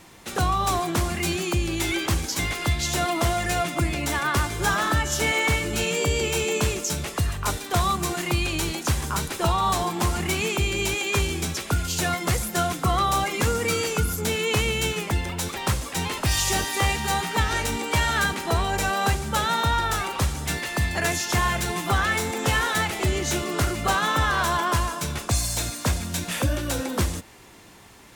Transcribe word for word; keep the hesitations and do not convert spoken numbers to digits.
Тому річ, що горобина плаче ніч, а в тому річ, а в тому річ, що ми з тобою різні, що це кохання, боротьба, розчарування і журба.